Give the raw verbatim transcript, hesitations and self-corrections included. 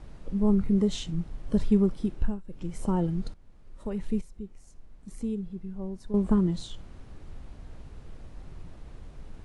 one condition, that he will keep perfectly silent, for if he speaks, the scene he beholds will vanish.